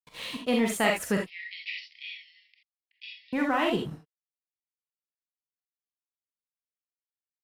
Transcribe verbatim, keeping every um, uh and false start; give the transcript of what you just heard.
intersects with your interest in your writing.